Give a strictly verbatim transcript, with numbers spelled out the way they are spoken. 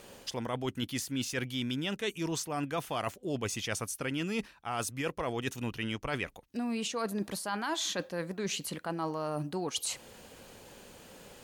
В прошлом работники СМИ Сергей Миненко и Руслан Гафаров оба сейчас отстранены, а Сбер проводит внутреннюю проверку. Ну и еще один персонаж – это ведущий телеканала «Дождь».